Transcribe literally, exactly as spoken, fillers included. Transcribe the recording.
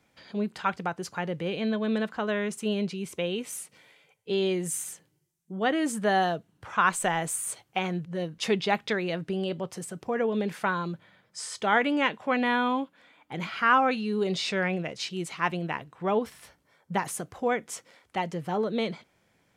and we've talked about this quite a bit in the Women of Color C N G space, is what is the process and the trajectory of being able to support a woman from starting at Cornell, and how are you ensuring that she's having that growth, that support, that development?